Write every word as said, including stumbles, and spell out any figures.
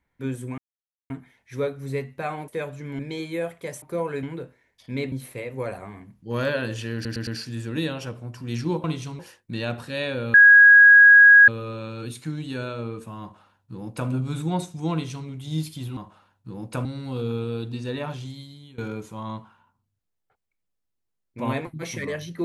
besoin. Je vois que vous n'êtes pas amateur du monde meilleur casse encore le monde, mais il fait, voilà. Ouais, je, je- je- je suis désolé, hein, j'apprends tous les jours les gens. Mais après, euh, euh, est-ce qu'il y a, euh, enfin, en termes de besoins, souvent les gens nous disent qu'ils ont, en termes euh, des allergies, euh, enfin, pas un Ouais, moi je peu, suis quoi. allergique